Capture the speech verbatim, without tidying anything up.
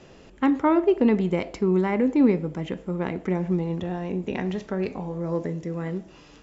I'm probably gonna be that too like I don't think we have a budget for like production manager or anything I'm just probably all rolled into one